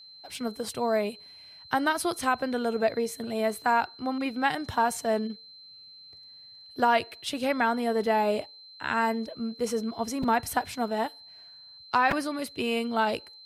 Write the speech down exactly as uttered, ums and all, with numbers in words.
perception of the story. And that's what's happened a little bit recently, is that when we've met in person, like, she came around the other day, and this is obviously my perception of it, I was almost being, like,